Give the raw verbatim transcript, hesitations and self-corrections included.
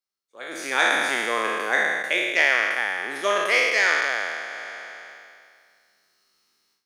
So I can see, I can see him going in there. Takedown time. He's going to takedown time.